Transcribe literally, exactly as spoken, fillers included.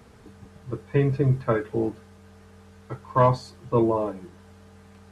The painting titled "Across the Line".